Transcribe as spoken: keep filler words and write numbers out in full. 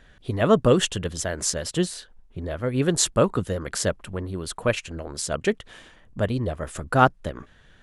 He never boasted of his ancestors. He never even spoke of them except when he was questioned on the subject, but he never forgot them.